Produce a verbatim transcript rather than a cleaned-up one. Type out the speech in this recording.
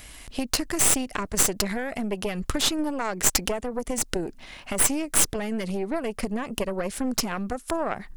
He took a seat opposite to her and began pushing the logs together with his boot, as he explained that he really could not get away from town before.